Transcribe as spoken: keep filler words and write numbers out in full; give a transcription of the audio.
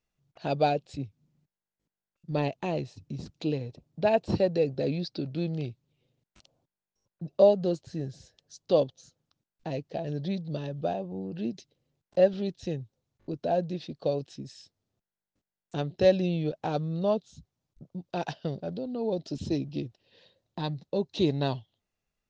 herbal tea, my eyes is cleared. That headache that used to do me, all those things stopped. I can read my Bible, read everything without difficulties. I'm telling you, I'm not, I, I don't know what to say again. I'm okay now.